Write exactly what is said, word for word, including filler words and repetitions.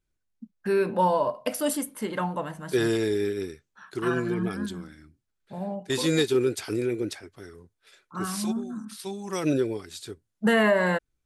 그 뭐 엑소시스트 이런 거 예, 말씀하시는 거예요? 예, 예. 그런 거는 안 아, 좋아해요. 어, 대신에 그럼, 저는 잔인한 건 잘 봐요. 그 소우, 아, 소우라는 영화 아시죠? 네.